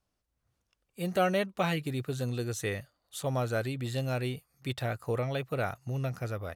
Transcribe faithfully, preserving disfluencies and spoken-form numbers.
Internet बाहायगिरिफोरजों लोगोसे समाजारि बिजोङारि बिथा खौरांलाइफोरा मुंदांखा जाबाय।